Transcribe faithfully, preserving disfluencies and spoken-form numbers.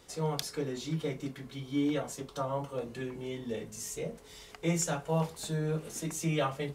en psychologie qui a été publiée en septembre deux mille dix-sept et ça porte sur, c'est en fin de